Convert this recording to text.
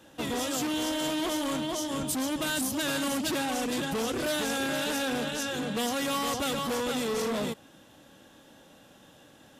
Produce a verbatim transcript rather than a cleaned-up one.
باشون تو بس منو کردی بره نایابم کنی